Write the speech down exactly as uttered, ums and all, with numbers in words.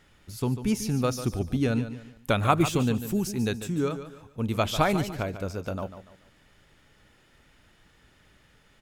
so ein bisschen was zu probieren, dann habe ich schon den Fuß in der Tür und die Wahrscheinlichkeit, dass er dann auch